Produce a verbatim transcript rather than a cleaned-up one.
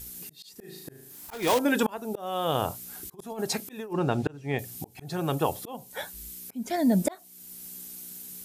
시들시들. 아, 연애를 좀 하든가. 도서관에 책 빌리러 오는 남자들 중에 뭐 괜찮은 남자 없어? 괜찮은 남자?